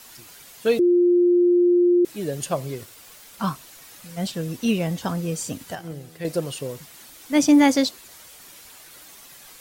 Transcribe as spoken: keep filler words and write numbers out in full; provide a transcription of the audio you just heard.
所以一人创业哦，你们属于一人创业型的，嗯，可以这么说。那现在是